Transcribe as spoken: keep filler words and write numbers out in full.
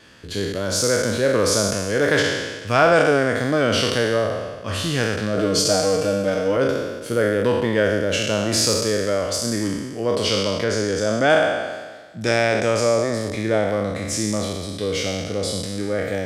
Úgyhogy ezt szeretném, hogy ebből a szempontból érdekes. Valverde nekem nagyon sokáig a, a hihetetlen nagyon sztárolt ember volt, főleg a dopingeltiltás után visszatérve, azt mindig úgy óvatosabban kezeli az ember, de, de az az Innsbrucki világbajnoki cím az volt az utolsó, amikor azt mondtam, hogy jó, el kell